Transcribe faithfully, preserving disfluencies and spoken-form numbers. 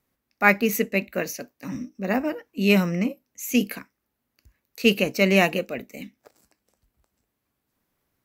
Participate कर सकता हूँ, बराबर, ये हमने सीखा। ठीक है, चलिए आगे पढ़ते हैं।